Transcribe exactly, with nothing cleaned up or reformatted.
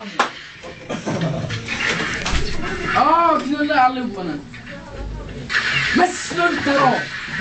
اه بسم الله عليكم. مثل التراب